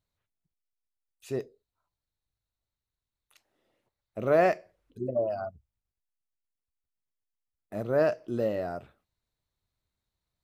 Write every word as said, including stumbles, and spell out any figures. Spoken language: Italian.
Sì. Re Lear. Re Lear.